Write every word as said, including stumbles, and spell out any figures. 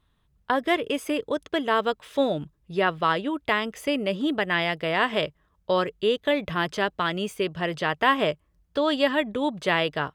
अगर इसे उत्प्लावक फ़ोम या वायु टैंक से नहीं बनाया गया है और एकल ढाँचा पानी से भर जाता है, तो यह डूब जाएगा।